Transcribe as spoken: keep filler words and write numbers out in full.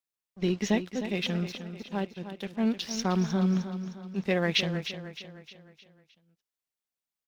The exact locations are tied to different Samhan confederations.